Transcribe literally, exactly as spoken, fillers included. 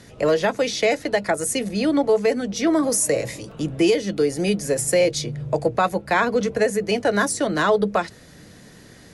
Ela já foi chefe da Casa Civil no governo Dilma Rousseff e, desde dois mil e dezessete, ocupava o cargo de presidenta nacional do partido.